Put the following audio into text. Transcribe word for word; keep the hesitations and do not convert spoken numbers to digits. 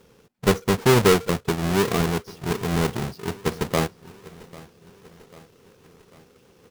Less than four days after the new islets were emergence, it was about